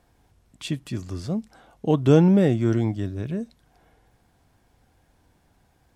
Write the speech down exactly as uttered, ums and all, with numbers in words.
çift yıldızın o dönme yörüngeleri